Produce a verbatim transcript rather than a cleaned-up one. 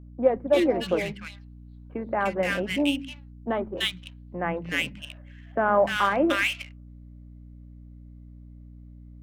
Yeah, twenty eighteen. twenty eighteen? nineteen. nineteen. So I